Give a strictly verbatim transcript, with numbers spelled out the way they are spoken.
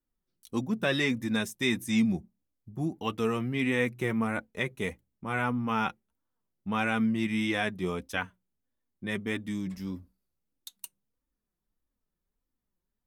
Oguta Lake dị na steeti Imo bụ ọdọrọ mmiri eke mara eke mara mma mara mmiri ya dị ọcha n'ebe dị jụụ.